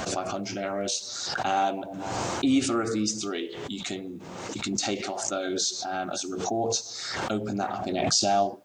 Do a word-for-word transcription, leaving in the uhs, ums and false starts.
five hundred errors. Um, either of these three, you can you can take off those um, as a report, open that up in Excel,